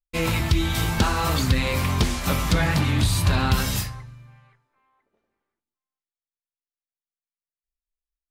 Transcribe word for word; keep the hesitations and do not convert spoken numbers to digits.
Maybe I'll make a brand new start.